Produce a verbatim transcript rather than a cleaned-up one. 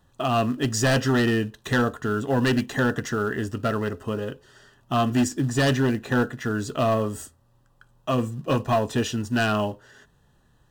um, exaggerated characters, or maybe caricature is the better way to put it. Um, these exaggerated caricatures of of of politicians now,